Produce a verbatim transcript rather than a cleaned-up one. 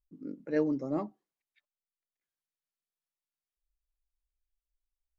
Pregunto, ¿no?